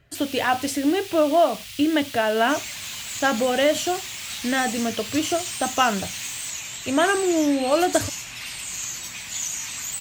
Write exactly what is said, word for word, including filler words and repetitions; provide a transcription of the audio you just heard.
στο ότι από τη στιγμή που εγώ είμαι καλά θα μπορέσω να αντιμετωπίσω τα πάντα. Η μάνα μου όλα τα χρόνια